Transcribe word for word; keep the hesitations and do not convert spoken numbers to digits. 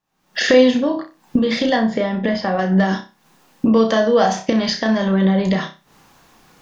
Facebook bijilantzia enpresa bat da, bota du azken eskandaluen harira.